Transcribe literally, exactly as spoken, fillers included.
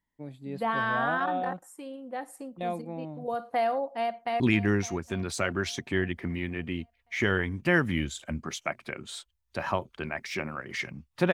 uns dias por Dá, dá lá? sim, dá sim. Tem Inclusive, algum. o hotel é perto da Leaders within the cybersecurity community sharing their views and perspectives to help the next generation. Today,